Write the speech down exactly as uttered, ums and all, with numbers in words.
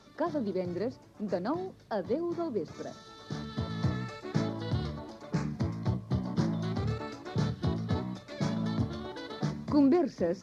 Cada divendres, de nou a deu del vespre. Converses